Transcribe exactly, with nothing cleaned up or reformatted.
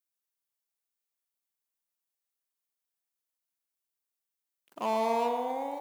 어.